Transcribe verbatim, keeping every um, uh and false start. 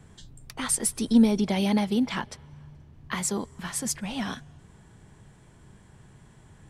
Das ist die E-Mail, die Diane erwähnt hat. Also, was ist Rhea?